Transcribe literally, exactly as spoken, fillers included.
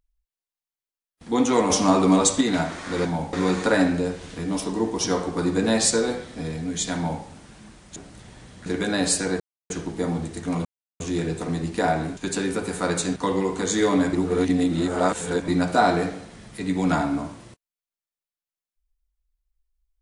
Buongiorno, sono Aldo Malaspina, vedremo Dual Trend, il nostro gruppo si occupa di benessere, e noi siamo del benessere, ci occupiamo di tecnologie elettromedicali, specializzati a fare centri. Colgo l'occasione di Natale e di buon anno.